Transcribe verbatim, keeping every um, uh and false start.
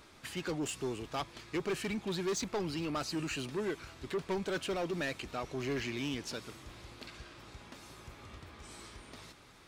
fica gostoso, tá? Eu prefiro inclusive esse pãozinho macio do cheeseburger do que o pão tradicional do Mac, tá? Com gergelim, etcétera.